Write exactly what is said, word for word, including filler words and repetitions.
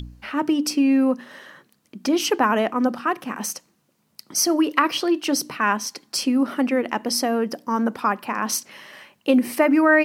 happy to dish about it on the podcast. So we actually just passed two hundred episodes on the podcast. In February,